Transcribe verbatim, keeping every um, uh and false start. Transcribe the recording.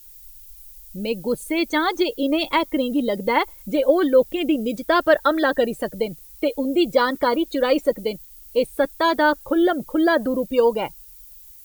में गुस्से च आं जे इ'नें हैकरें गी लगदा ऐ जे ओह् लोकें दी निजता पर हमला करी सकदे न ते उं'दी जानकारी चुराई सकदे न। एह् सत्ता दा खु'ल्ल-म खु'ल्ला दुरूपयोग ऐ।